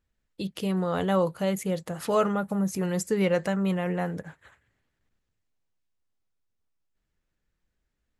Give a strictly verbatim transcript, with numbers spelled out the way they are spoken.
y que mueva la boca de cierta forma, como si uno estuviera también hablando.